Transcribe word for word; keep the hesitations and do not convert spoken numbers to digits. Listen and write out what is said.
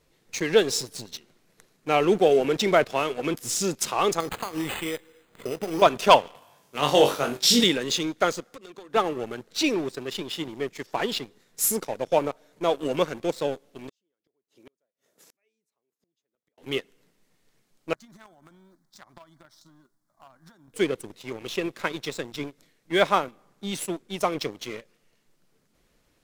去认识自己。那如果我们敬拜团，我们只是常常唱一些活蹦乱跳，然后很激励人心，但是不能够让我们进入神的信息里面去反省思考的话呢，那我们很多时候我们停留在非常表面。那今天我们讲到一个是啊认罪的主题，我们先看一节圣经，约翰一书一章九节。